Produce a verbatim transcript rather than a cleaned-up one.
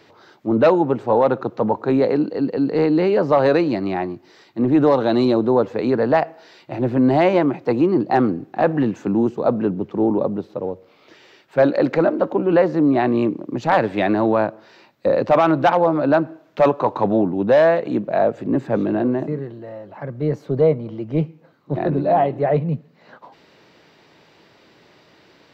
وندوب الفوارق الطبقيه اللي هي ظاهريا يعني ان في دول غنيه ودول فقيره. لا، احنا في النهايه محتاجين الامن قبل الفلوس وقبل البترول وقبل الثروات. فالكلام ده كله لازم يعني مش عارف يعني هو طبعا الدعوه لم تلقى قبول، وده يبقى في نفهم من ان وزير الحربيه السوداني اللي جه وفضل قاعد يا عيني